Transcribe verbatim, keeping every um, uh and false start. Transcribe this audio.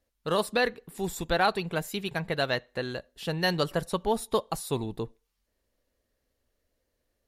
Rosberg fu superato in classifica anche da Vettel, scendendo al terzo posto assoluto.